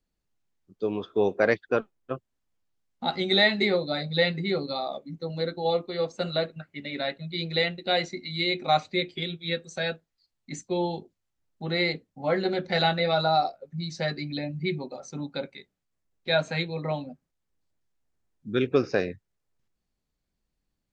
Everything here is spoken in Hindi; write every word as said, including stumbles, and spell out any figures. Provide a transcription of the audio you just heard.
तुम उसको करेक्ट करो। हाँ, इंग्लैंड ही होगा, इंग्लैंड ही होगा। अभी तो मेरे को और कोई ऑप्शन लग नहीं, नहीं रहा है, क्योंकि इंग्लैंड का इसी ये एक राष्ट्रीय खेल भी है, तो शायद इसको पूरे वर्ल्ड में फैलाने वाला भी शायद इंग्लैंड ही होगा शुरू करके। क्या सही बोल रहा हूँ मैं? बिल्कुल सही।